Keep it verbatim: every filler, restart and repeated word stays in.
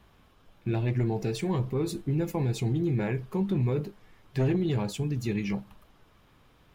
La réglementation impose une information minimale quant au mode de rémunération des dirigeants.